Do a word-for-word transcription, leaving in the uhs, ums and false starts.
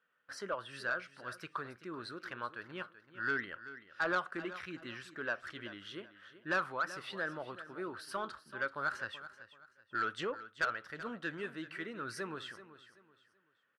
leurs usages pour rester connectés aux autres et maintenir le lien. Alors que l'écrit était jusque-là privilégié, la voix s'est finalement retrouvée au centre de la conversation. L'audio permettrait donc de mieux véhiculer nos émotions.